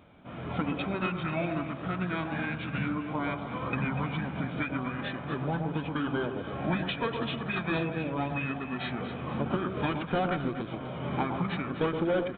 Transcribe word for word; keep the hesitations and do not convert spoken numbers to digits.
For the twin engine only, depending on the age of the aircraft and the original configuration. And when will this be available? We expect this to be available around the end of this year. Okay, thanks for talking with us. I appreciate it. Thanks for watching.